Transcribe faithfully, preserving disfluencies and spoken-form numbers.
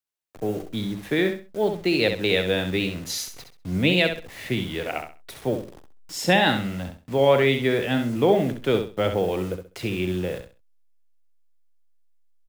på I F U och det blev en vinst med fyra två. Sen var det ju en långt uppehåll till